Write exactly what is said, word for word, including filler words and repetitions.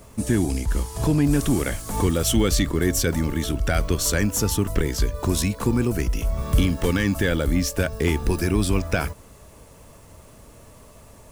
Unico, come in natura, con la sua sicurezza di un risultato senza sorprese, così come lo vedi. Imponente alla vista e poderoso al tatto.